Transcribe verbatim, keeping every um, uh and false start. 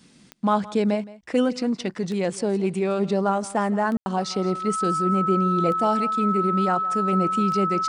Mahkeme, Kılıç'ın Çakıcı'ya söylediği Öcalan senden daha şerefli sözü nedeniyle tahrik indirimi yaptı ve neticede